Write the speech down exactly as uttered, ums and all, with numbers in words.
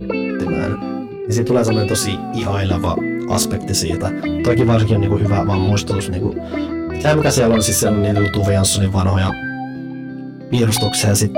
Ja siitä tulee sellainen tosi ihaileva aspekti siitä. Toki varsinkin on niinku hyvä vaan muistutus. Niinku, tämä mikä siellä on siis siellä Tuve Janssonin vanhoja piirustuksia ja sit